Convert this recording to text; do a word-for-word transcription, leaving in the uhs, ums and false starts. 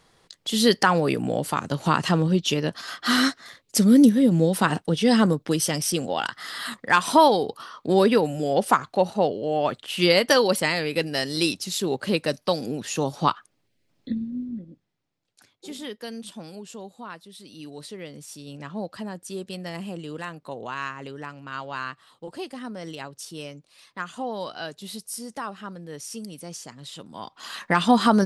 就是当我有魔法的话，他们会觉得啊，怎么你会有魔法？我觉得他们不会相信我啦。然后我有魔法过后，我觉得我想要有一个能力，就是我可以跟动物说话。嗯，就是跟宠物说话，就是以我是人形，然后我看到街边的那些流浪狗啊、流浪猫啊，我可以跟他们聊天，然后呃，就是知道他们的心里在想什么，然后他们